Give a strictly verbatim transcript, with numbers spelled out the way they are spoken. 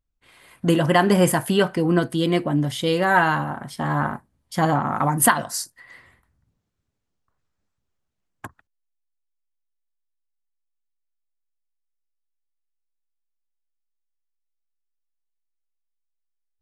de los grandes desafíos que uno tiene cuando llega ya, ya avanzados.